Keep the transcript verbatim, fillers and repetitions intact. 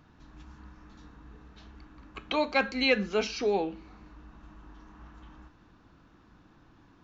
кто котлет зашел